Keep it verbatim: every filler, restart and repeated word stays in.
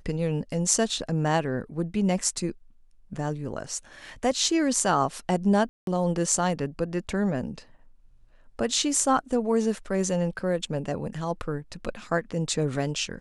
opinion in such a matter would be next to valueless. That she herself had not alone decided but determined. But she sought the words of praise and encouragement that would help her to put heart into a venture.